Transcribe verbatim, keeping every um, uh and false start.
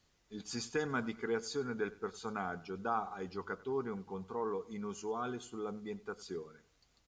Il sistema di creazione del personaggio dà ai giocatori un controllo inusuale sull'ambientazione.